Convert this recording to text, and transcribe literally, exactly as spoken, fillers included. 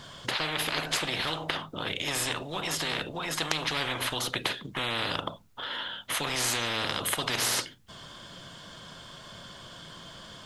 Tariff actually help? Uh, is what is the what is the main driving force between uh, for his uh, for this?